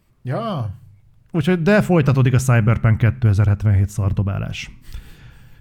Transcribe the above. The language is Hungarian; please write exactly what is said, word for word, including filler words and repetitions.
Ja. Úgyhogy de folytatódik a Cyberpunk kétezer-hetvenhét szardobálás.